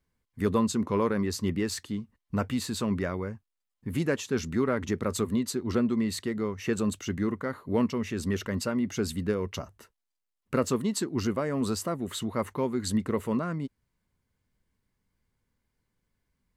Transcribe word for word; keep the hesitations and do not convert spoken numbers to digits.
Wiodącym kolorem jest niebieski, napisy są białe. Widać też biura, gdzie pracownicy Urzędu Miejskiego, siedząc przy biurkach, łączą się z mieszkańcami przez wideoczat. Pracownicy używają zestawów słuchawkowych z mikrofonami